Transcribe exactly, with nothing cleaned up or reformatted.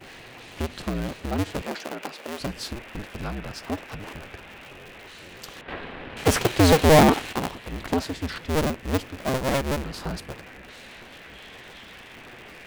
wie toll manche Hersteller das umsetzen und wie lange das auch anhält. Es gibt diese Rohre auch im klassischen Stil, nicht mit Allradio, das heißt mit